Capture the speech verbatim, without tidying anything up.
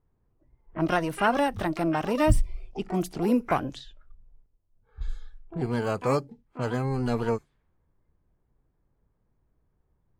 Amb Ràdio Fabra trenquem barreres i construïm ponts. Primer de tot, farem una breu